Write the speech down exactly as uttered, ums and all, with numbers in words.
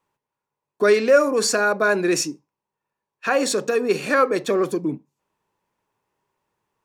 koye lewru saban resi hay so tawi hewɓe coloto ɗum.